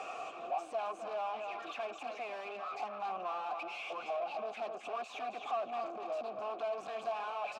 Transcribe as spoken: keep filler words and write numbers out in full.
Salesville, Tracy Ferry, and Lone Rock. We've had the forestry department with two bulldozers out.